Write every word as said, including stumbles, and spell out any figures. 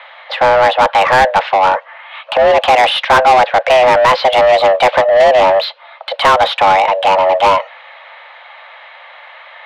True is what they heard before. Communicators struggle with repeating their message and using different mediums to tell the story again and again.